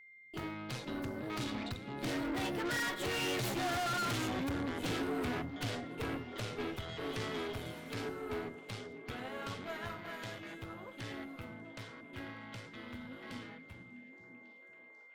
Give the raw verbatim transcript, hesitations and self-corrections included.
You're making my dreams come true. Well, well, well, you.